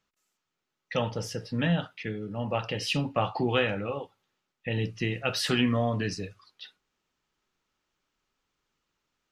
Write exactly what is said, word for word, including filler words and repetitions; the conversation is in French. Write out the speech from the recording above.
Quant à cette mer que l'embarcation parcourait alors, elle était absolument déserte.